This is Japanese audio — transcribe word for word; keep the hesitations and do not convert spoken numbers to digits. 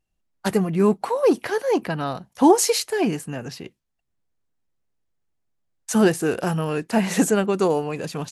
あ、でも旅行行かないかな。投資したいですね、私。そうです。あの、大切なことを思い出しました。